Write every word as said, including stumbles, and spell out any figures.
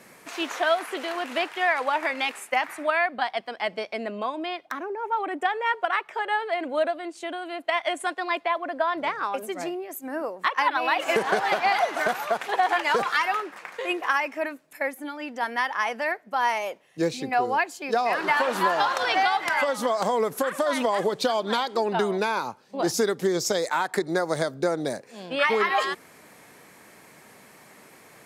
She chose to do with Victor or what her next steps were, but at the, at the in the moment, I don't know if I would have done that, but I could have and would have and should have if that if something like that would have gone down. It's a right. genius move. I kind of I mean, like it. I like it, girl. You know, I don't think I could have personally done that either, but yes, you, you know could. what? She found out. First of all, totally go first of all, hold on. First, first like, of all, what y'all not gonna do now what? is sit up here and say I could never have done that. Mm. Yeah, when, I don't,